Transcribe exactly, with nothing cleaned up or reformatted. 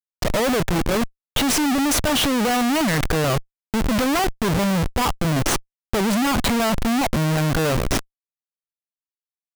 To older people, she seemed an especially well-mannered girl, with a delightful vein of thoughtfulness that was not too often met in young girls.